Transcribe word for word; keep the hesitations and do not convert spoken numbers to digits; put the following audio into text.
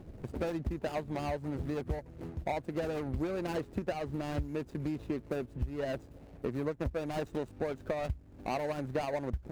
It's thirty-two thousand miles in this vehicle. Altogether, really nice two thousand nine Mitsubishi Eclipse G S. If you're looking for a nice little sports car, Autoline's got one with